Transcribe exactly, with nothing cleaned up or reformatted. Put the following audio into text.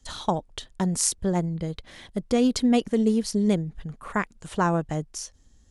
hot and splendid, a day to make the leaves limp and crack the flower beds.